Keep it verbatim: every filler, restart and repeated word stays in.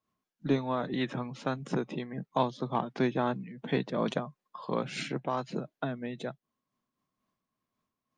另外亦曾三次提名奥斯卡最佳女配角奖和十八次艾美奖。